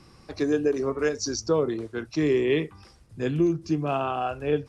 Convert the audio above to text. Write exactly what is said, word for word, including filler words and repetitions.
anche delle ricorrenze storiche, perché nell'ultima nel